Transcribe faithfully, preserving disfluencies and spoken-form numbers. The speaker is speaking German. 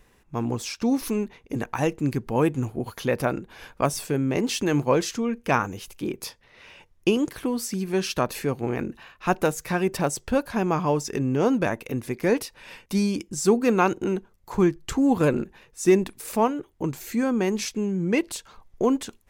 Man muss Stufen in alten Gebäuden hochklettern, was für Menschen im Rollstuhl gar nicht geht. Inklusive Stadtführungen hat das Caritas-Pirkheimer-Haus in Nürnberg entwickelt. Die sogenannten Kulturen sind von und für Menschen mit und